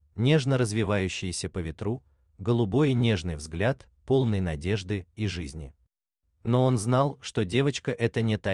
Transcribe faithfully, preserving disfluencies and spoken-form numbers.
нежно развивающиеся по ветру, голубой и нежный взгляд, полный надежды и жизни. Но он знал, что девочка это не та